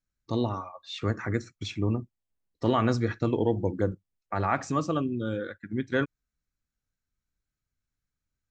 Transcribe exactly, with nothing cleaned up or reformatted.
طلع شويه حاجات في برشلونه، طلع ناس بيحتلوا اوروبا بجد، على عكس مثلا آه، اكاديميه ريال.